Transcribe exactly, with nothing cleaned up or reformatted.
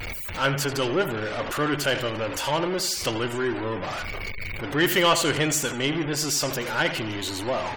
I'm to deliver a prototype of an autonomous delivery robot. The briefing also hints that maybe this is something I can use as well.